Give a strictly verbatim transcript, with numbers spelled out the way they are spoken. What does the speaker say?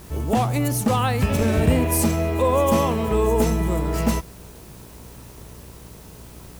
What is right, but it's all over.